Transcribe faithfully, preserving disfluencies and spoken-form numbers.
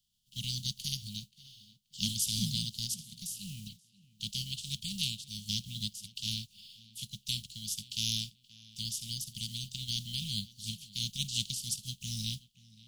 Grau da carro, né? Que você revela o carro, você fica assim, totalmente independente, né? Vai pro lugar que você quer, fica o tempo que você quer. Então, assim, nossa, pra mim não tem vibe melhor. Inclusive, fica outra dica, se você for pra lá,